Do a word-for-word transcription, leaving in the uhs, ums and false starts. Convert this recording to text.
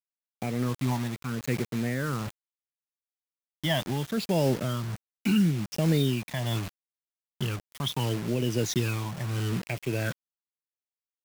I don't know if you want me to kind of take it from there. Or... Yeah, well, first of all, um, tell me kind of, you know, first of all, what is S E O? And then after that,